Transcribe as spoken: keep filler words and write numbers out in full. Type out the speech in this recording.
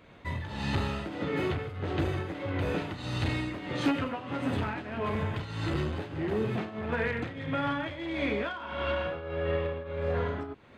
ช่วยกันร้องท่อนสุดท้ายนะครับผมอยู่ฟังเลยได้ไหม